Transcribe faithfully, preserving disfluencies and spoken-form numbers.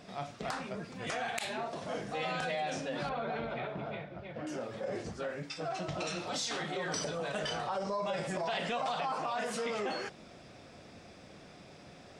Yeah. Fantastic. No, no, we can't. We can't. We can't. Okay, sorry. I wish you were here. I love that song. I know. I